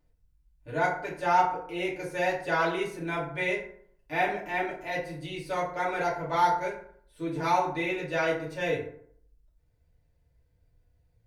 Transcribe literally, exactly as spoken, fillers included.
रक्तचाप एक सए चालीस नब्बे एम एम एच जी सँ कम रखबाक सुझाव देल जाइत छै।